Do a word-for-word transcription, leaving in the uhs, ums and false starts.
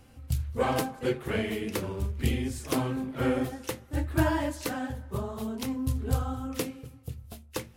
Rock the cradle, peace on earth, the Christ child born in glory.